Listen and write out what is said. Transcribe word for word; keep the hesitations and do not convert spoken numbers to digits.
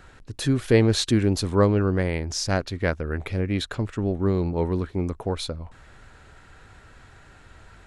The two famous students of Roman remains sat together in Kennedy's comfortable room overlooking the Corso.